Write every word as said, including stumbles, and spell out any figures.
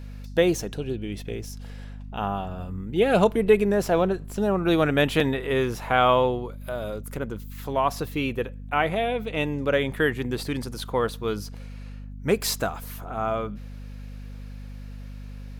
Space. I told you the movie Space. Um, yeah, I hope you're digging this. I wanted something I really want to mention is how uh, it's kind of the philosophy that I have, and what I encouraged in the students of this course was make stuff. Uh,